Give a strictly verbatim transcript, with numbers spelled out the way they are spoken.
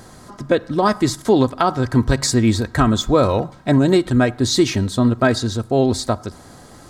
But life is full of other complexities that come as well, and we need to make decisions on the basis of all the stuff that